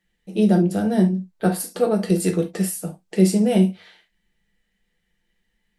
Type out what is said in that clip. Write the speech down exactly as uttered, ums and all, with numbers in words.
이 남자는 랍스터가 되지 못했어. 대신에